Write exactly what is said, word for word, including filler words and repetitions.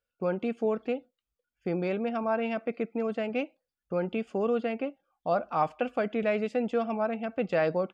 Twenty four थे, female में हमारे यहाँ पे कितने हो जाएंगे ट्वेंटी फोर हो जाएंगे। और आफ्टर फर्टिलाइजेशन जो हमारे यहाँ पे जायगोट